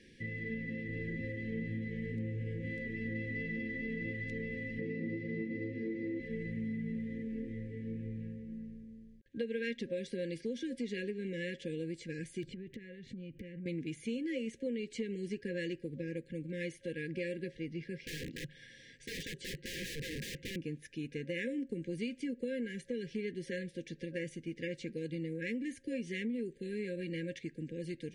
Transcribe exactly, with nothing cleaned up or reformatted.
Dobroveče, poštovani slušalci, želim vam Maja Čolović-Vasić. Večerašnji termin visina ispunit će muzika velikog baroknog majstora Georga Friedricha Händela. Slušat ćete Tingenski Tedeum, kompoziciju koja je nastala hiljadu sedamsto četrdeset treće. godine u Engleskoj, zemlji u kojoj je ovaj nemački kompozitor